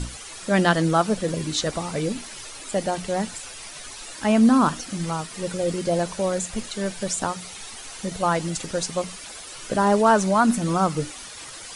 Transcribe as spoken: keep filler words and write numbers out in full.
"You are not in love with her ladyship, are you?" said Doctor X. "I am not in love with Lady Delacour's picture of herself," replied Mister Percival, "but I was once in love with